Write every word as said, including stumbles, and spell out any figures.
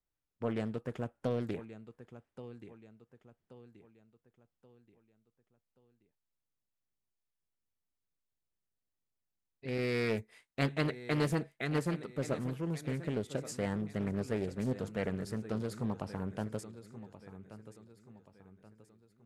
boleando tecla todo el día. Boleando tecla todo el día. Boleando tecla todo el día. Boleando tecla todo el día. Boleando tecla todo el día. Eh, en, en, en ese, en ese ent- pues muchos nos quieren que los chats sean de menos de diez minutos, pero en ese entonces como pasaban tantas, como pasaban tantas, como pasaban tantas,